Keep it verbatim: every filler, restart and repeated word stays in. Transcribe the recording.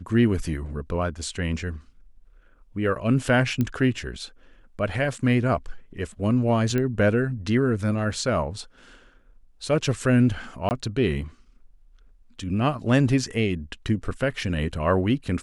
"Agree with you," replied the stranger. "We are unfashioned creatures, but half made up, if one wiser, better, dearer than ourselves. Such a friend ought to be. Do not lend his aid to perfectionate our weak and